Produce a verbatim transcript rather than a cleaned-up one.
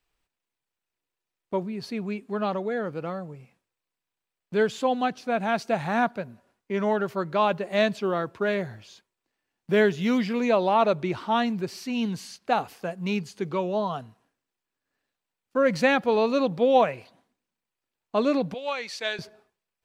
But we see, we, we're not aware of it, are we? There's so much that has to happen in order for God to answer our prayers. There's usually a lot of behind-the-scenes stuff that needs to go on. For example, a little boy. A little boy says,